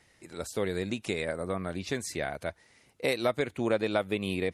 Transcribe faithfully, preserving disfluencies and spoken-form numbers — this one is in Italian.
la storia dell'Ikea, la donna licenziata, è l'apertura dell'Avvenire.